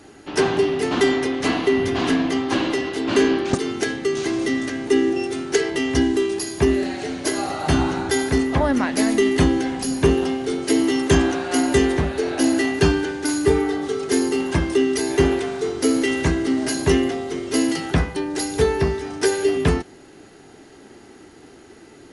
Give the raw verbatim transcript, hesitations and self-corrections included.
二维码亮一点。